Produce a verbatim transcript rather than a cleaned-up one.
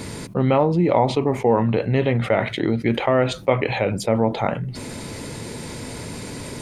Rammellzee also performed at Knitting Factory with guitarist Buckethead several times.